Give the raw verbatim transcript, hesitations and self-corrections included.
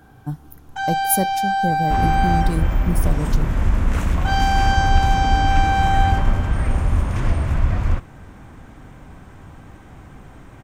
et cetera hero in Hindu mythology.